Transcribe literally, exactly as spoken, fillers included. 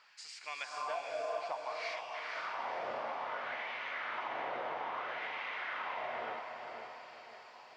İstiqamətində şahmat.